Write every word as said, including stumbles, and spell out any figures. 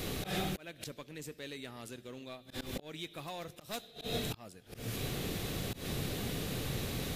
पलक झपकने से पहले यहाँ हाजिर करूंगा, और ये कहा और तख्त हाजिर।